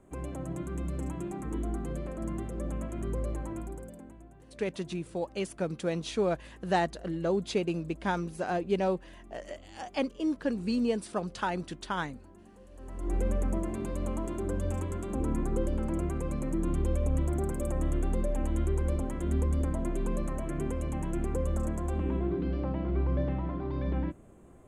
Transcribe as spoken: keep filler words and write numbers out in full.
Strategy for Eskom to ensure that load shedding becomes, uh, you know, uh, an inconvenience from time to time.